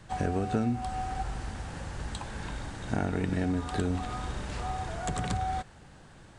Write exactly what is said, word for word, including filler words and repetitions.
Everton. I'll rename it to